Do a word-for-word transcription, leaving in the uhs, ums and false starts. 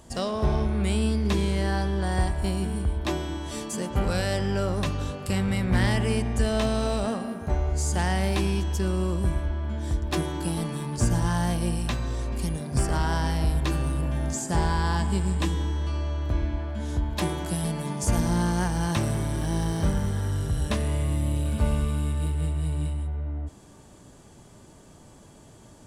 Somigli a lei, se quello che mi merito sei tu, tu che non sai, che non sai, non sai, tu che non sai.